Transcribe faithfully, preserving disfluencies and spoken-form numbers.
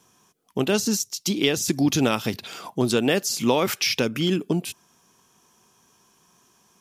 Und das ist die erste gute Nachricht. Unser Netz läuft stabil und